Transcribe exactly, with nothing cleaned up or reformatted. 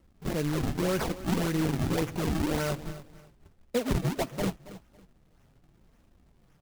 and restore security and safety. Uh, it was